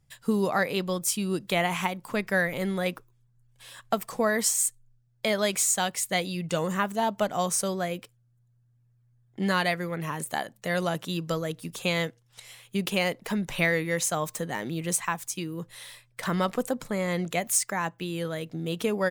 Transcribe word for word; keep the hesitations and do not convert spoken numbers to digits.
who are able to get ahead quicker. And like, of course, it like sucks that you don't have that, but also like not everyone has that. They're lucky, but like you can't you can't compare yourself to them. You just have to come up with a plan, get scrappy, like make it work